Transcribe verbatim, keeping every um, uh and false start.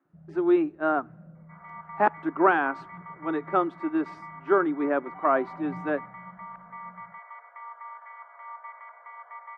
that we uh, have to grasp when it comes to this journey we have with Christ is that